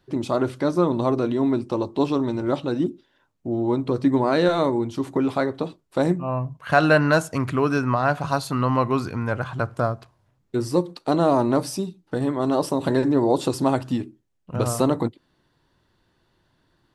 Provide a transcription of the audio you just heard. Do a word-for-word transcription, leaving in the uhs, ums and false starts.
مش عارف كذا، والنهارده اليوم ال تلتاشر من الرحله دي، وانتوا هتيجوا معايا ونشوف كل حاجه بتاعته، فاهم؟ اه، خلى الناس انكلودed معاه فحسوا ان هم جزء من الرحلة بتاعته. بالظبط. انا عن نفسي فاهم، انا اصلا الحاجات دي ما بقعدش اسمعها كتير، بس اه. انا كنت